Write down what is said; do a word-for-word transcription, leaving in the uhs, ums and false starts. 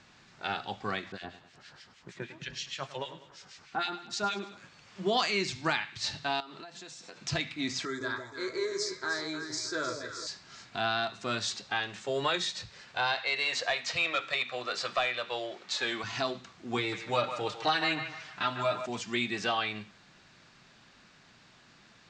uh, operate there. We could just shuffle on. Um, so, what is Wrapped? Um, let's just take you through that. It is a service, uh, first and foremost. Uh, it is a team of people that's available to help with workforce planning and workforce redesign